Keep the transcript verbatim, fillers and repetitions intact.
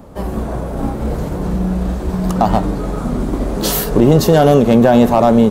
우리 흰치녀는 굉장히 사람이